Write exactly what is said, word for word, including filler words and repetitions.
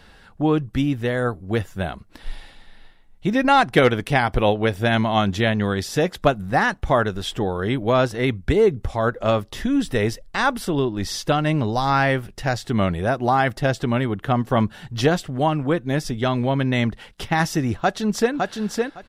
would be there with them. He did not go to the Capitol with them on January sixth, but that part of the story was a big part of Tuesday's absolutely stunning live testimony. That live testimony would come from just one witness, a young woman named Cassidy Hutchinson. Hutchinson.